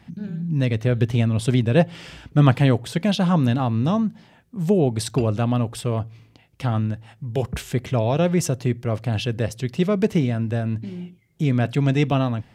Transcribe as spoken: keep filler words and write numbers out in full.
mm. negativa beteenden och så vidare. Men man kan ju också kanske hamna i en annan vågskål där man också kan bortförklara vissa typer av kanske destruktiva beteenden mm. i och med att jo, men det är bara en annan